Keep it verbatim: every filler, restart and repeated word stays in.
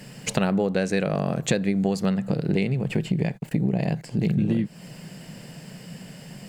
Mostanában oda ezért a Chadwick Bosemannek a Léni, vagy hogy hívják a figuráját? Léni.